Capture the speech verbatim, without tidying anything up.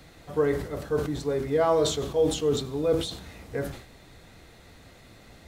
Outbreak of herpes labialis or cold sores of the lips. If